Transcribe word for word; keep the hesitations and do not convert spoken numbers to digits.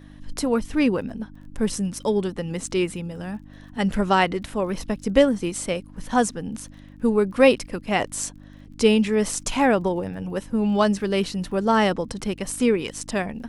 Two or three women, persons older than Miss Daisy Miller, and provided for respectability's sake with husbands, who were great coquettes, dangerous, terrible women with whom one's relations were liable to take a serious turn.